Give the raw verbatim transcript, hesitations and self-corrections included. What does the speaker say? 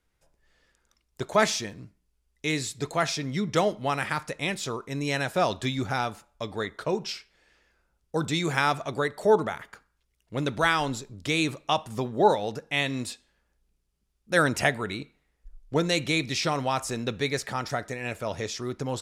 The question is the question you don't want to have to answer in the N F L. Do you have a great coach or do you have a great quarterback? When the Browns gave up the world and their integrity, when they gave Deshaun Watson the biggest contract in N F L history with the most